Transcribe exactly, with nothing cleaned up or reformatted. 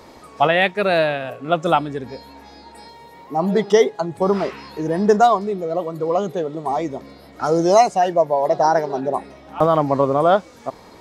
பல ஏக்கர் நிலத்தில் அமைஞ்சிருக்கு. நம்பிக்கை அண்ட் பொறுமை இது ரெண்டும் தான் வந்து இந்த வில இந்த உலகத்தை வெல்லும் ஆயுதம். அதுதான் சாய்பாபாவோட தாரக மந்திரம். அதானம் பண்ணுறதுனால